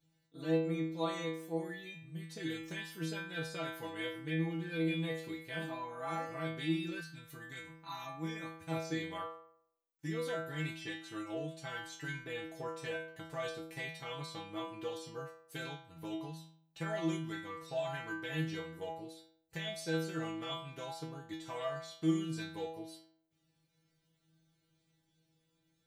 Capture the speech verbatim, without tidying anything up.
Let me play it for you. Me too, and thanks for setting that aside for me. Maybe we'll do that again next week, huh? Alright. Alright, be listening for a good one. I will. I'll see you, Mark. The Ozark Granny Chicks are an old-time string band quartet comprised of Kay Thomas on mountain dulcimer, fiddle, and vocals, Tara Ludwig on clawhammer banjo and vocals, Pam Setzer on mountain dulcimer, guitar, spoons, and vocals,